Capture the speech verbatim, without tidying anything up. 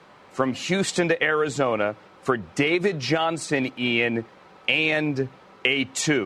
from Houston to Arizona for David Johnson, Ian, and a two.